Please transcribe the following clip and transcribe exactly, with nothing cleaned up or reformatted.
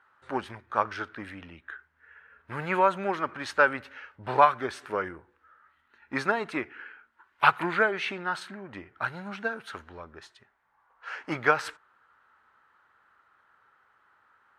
Господь, ну как же Ты велик! Ну невозможно представить благость Твою. И знаете, окружающие нас люди, они нуждаются в благости. И Господь